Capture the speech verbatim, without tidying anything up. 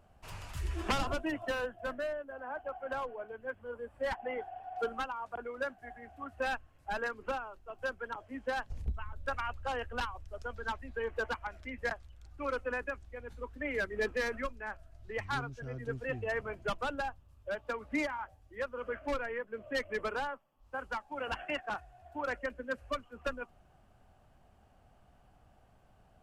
مرحبا بك جمال. الهدف الاول للنجم الساحلي في الملعب الاولمبي في سوسه، الامضاء صدام بن عزيزه بعد سبع دقائق لعب. صدام بن عزيزه يفتتحها نتيجه. صوره الهدف كانت ركنيه من الجهه اليمنى لحارس النادي الافريقي ايمن جبله. التوزيع يضرب الكره يبلم ساكني بالراس، ترجع كره الحقيقه كره كانت الناس كل تستنى